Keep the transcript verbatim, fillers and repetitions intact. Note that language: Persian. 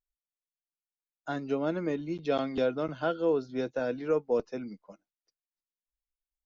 انجمن ملی جهانگردان حق عضویت علی را باطل میکند.